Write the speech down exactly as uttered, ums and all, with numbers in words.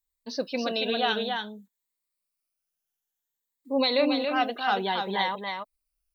หนังสือพิมพ์วันนี้หรือยังรู้ไหมเรื่องนี้กลายเป็นข่าวใหญ่ไปแล้ว